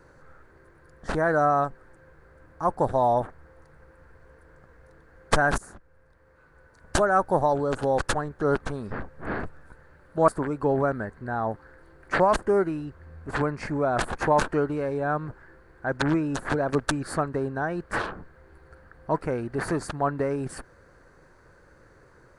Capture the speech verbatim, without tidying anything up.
She had a alcohol test, blood alcohol level of zero point one three. Was the legal limit. Now, twelve thirty is when she left. twelve thirty a m I believe would ever be Sunday night. Okay, this is Monday's